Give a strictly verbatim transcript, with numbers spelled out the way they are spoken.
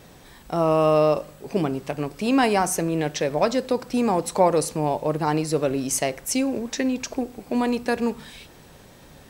humanitarnog tima. Ja sam inače vođa tog tima, od skoro smo organizovali i sekciju učeničku humanitarnu